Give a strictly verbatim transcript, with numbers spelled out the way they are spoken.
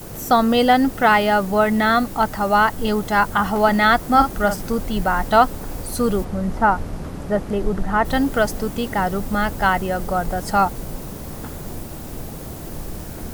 सम्मेलन प्राय वर्णाम अथवा एउटा आह्वानात्मक प्रस्तुतिबाट सुरु हुन्छ जसले उद्घाटन प्रस्तुतिका रूपमा कार्य गर्दछ।